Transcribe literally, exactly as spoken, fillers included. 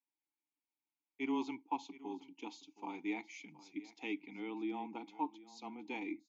It was impossible to justify the actions he'd taken early on that hot summer day.